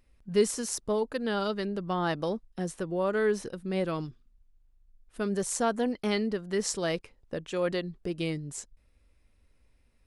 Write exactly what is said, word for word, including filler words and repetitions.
This is spoken of in the Bible as the waters of Merom. From the southern end of this lake, the Jordan begins.